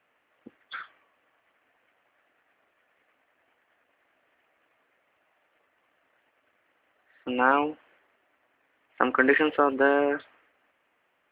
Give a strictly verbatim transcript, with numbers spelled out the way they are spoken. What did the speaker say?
So now some conditions are there.